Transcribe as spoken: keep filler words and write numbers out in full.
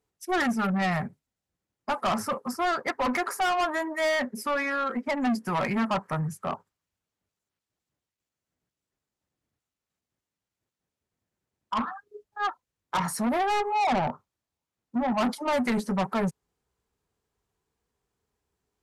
そうですよね。なんか、そ、そう、やっぱお客さんは全然そういう変な人はいなかったんですか？ああ、それはもう、もうわきまえてる人ばっかりです。